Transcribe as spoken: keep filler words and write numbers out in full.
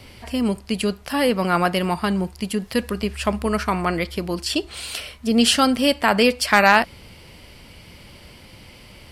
মুক্তিযোদ্ধা এবং আমাদের মহান মুক্তিযুদ্ধের প্রতি সম্পূর্ণ সম্মান রেখে বলছি যে নিঃসন্দেহে তাদের ছাড়া